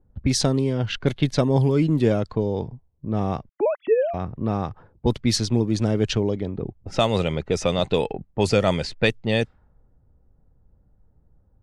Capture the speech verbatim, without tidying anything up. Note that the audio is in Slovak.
písaný a škrtiť sa mohlo inde ako na, na podpise zmluvy s najväčšou legendou. Samozrejme, keď sa na to pozeráme spätne,